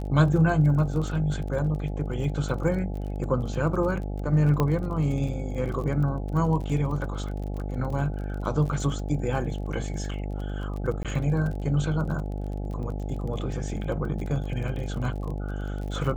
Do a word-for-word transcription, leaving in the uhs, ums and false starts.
más de un año, más de dos años esperando que este proyecto se apruebe, y cuando se va a aprobar cambian el gobierno y el gobierno nuevo quiere otra cosa, porque no va a tocar sus ideales, por así decirlo, lo que genera que no se haga nada. Y como, y como tú dices, sí, la política en general es un asco, solo